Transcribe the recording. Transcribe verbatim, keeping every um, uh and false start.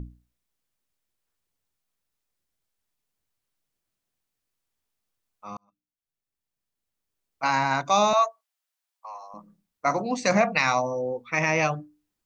Ờ, bà có ờ, bà có muốn self-help nào hay hay không?